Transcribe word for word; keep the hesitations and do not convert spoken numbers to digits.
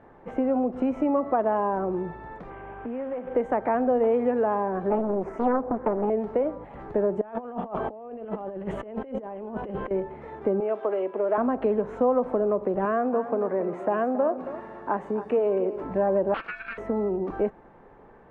Sirve muchísimo para ir este, sacando de ellos la, la emoción justamente, pero ya con los jóvenes, los adolescentes, ya hemos este, tenido programas que ellos solos fueron operando, fueron realizando, así que la verdad es un... Es